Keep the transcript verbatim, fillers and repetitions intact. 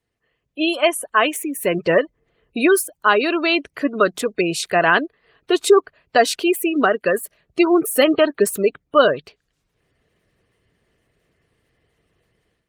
E S I C centre یُس آیوروید خدمت چھُ پیش کران تہٕ چھُکھ تشخیصی مرکز تِہنٛدِ سینٹر قٕسمٕکۍ پٲٹھۍ۔